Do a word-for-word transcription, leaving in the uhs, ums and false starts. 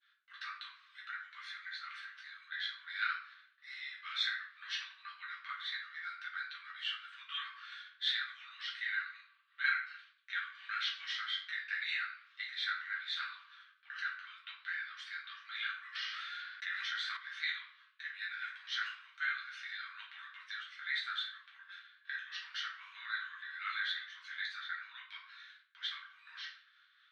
Por tanto, mi preocupación es dar certidumbre y seguridad y va a ser no solo una buena P A C, sino evidentemente una visión de futuro. Si algunos quieren ver que algunas cosas que tenían y que se han revisado, por ejemplo el tope de doscientos mil euros que hemos establecido, que viene del Consejo Europeo, decidido no por el Partido Socialista, sino por eh, los conservadores, los liberales y los socialistas en Europa, pues algunos